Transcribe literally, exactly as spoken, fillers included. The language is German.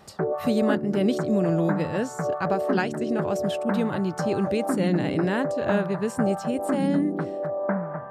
Für jemanden, der nicht Immunologe ist, aber vielleicht sich noch aus dem Studium an die T- und B-Zellen erinnert. Wir wissen, die T-Zellen